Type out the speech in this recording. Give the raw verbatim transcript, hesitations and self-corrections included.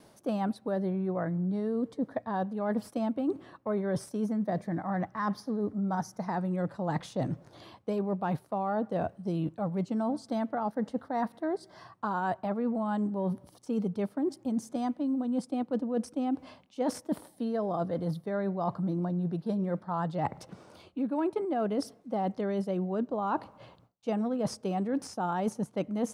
Stamps, whether you are new to uh, the art of stamping or you're a seasoned veteran, are an absolute must to have in your collection. They were by far the, the original stamper offered to crafters. Uh, everyone will see the difference in stamping when you stamp with a wood stamp. Just the feel of it is very welcoming when you begin your project. You're going to notice that there is a wood block, generally a standard size, the thickness